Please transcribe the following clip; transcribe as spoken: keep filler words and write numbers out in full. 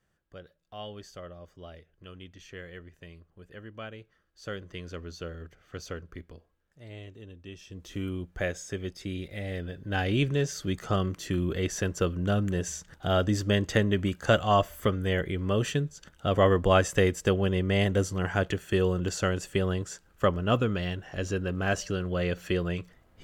but always start off light. No need to share everything with everybody. Certain things are reserved for certain people. And in addition to passivity and naiveness, we come to a sense of numbness. Uh, these men tend to be cut off from their emotions. Uh, Robert Bly states that when a man doesn't learn how to feel and discerns feelings from another man, as in the masculine way of feeling,